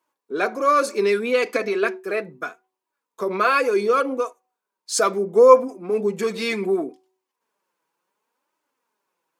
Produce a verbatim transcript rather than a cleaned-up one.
Lagros ina wiye kadi Lac Redba ko maayo yongo sabu goobu mo ngu jogi ngu.